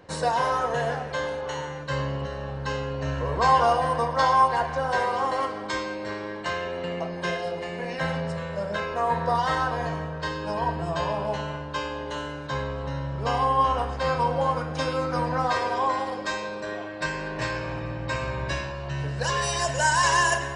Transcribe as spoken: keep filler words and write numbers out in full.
Sorry for all of the wrong I've done. I've never been to hurt nobody, no, no. Lord, I've never wanted to do no wrong.